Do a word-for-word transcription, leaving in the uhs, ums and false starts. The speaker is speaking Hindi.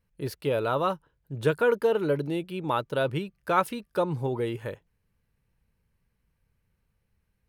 इसके अलावा, जकड़ कर लड़ने की मात्रा भी काफी कम हो गई है।